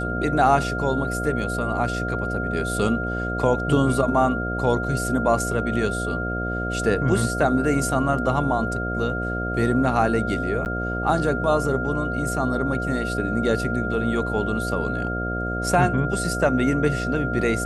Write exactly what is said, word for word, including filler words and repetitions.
birine aşık olmak istemiyorsan aşkı kapatabiliyorsun. Korktuğun zaman korku hissini bastırabiliyorsun. İşte Hı bu hı. sistemde de insanlar daha mantıklı, verimli hale geliyor. Ancak bazıları bunun insanları makineleştirdiğini, gerçek duyguların yok olduğunu savunuyor. Sen Hı hı. bu sistemde yirmi beş yaşında bir bireysin.